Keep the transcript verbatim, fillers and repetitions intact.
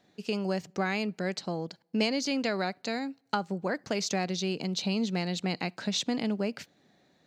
Speaking with Brian Berthold, Managing Director of Workplace Strategy and Change Management at Cushman and Wakefield.